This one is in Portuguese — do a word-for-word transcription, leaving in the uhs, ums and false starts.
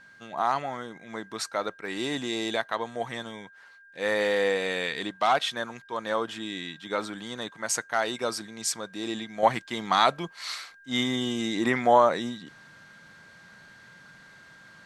um, arma uma emboscada para ele, e ele acaba morrendo. É, ele bate, né, num tonel de, de gasolina e começa a cair gasolina em cima dele, ele morre queimado e ele morre.